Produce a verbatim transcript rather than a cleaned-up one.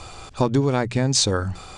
I'll do what I can, sir.